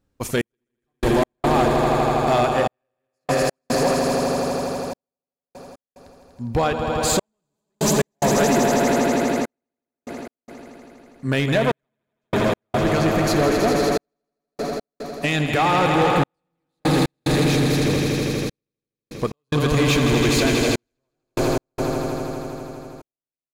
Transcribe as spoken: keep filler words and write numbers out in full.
faith in God. Uh, but someone already may never because he thinks he always does. And God will continue invitations to him. But those invitations will be sent